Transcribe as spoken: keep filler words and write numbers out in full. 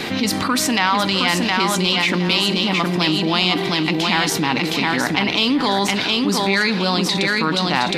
His personality, his personality and his nature and made his him nature a flamboyant, flamboyant and charismatic and figure. Charismatic and Engels, and Engels was very willing was to very defer willing to that.